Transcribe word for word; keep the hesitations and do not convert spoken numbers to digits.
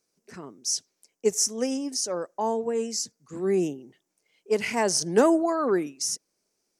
comes. Its leaves are always green. It has no worries